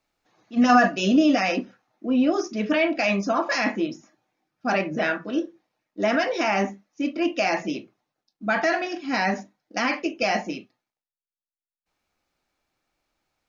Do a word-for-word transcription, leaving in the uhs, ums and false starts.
In our daily life, we use different kinds of acids. For example, lemon has citric acid. Buttermilk has lactic acid.